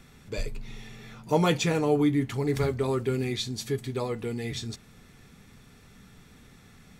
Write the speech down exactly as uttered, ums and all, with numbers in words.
bag. On my channel, we do twenty-five dollar donations, fifty dollar donations.